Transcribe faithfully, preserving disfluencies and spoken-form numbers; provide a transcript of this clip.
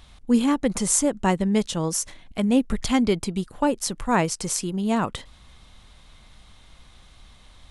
We happened to sit by the Mitchells, and they pretended to be quite surprised to see me out.